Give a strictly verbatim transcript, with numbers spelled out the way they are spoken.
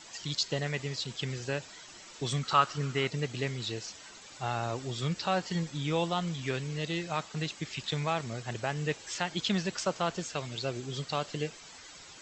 hiç denemediğimiz için ikimiz de uzun tatilin değerini bilemeyeceğiz. Ee, uzun tatilin iyi olan yönleri hakkında hiçbir fikrin var mı? Hani ben de sen ikimiz de kısa tatil savunuyoruz abi. Uzun tatili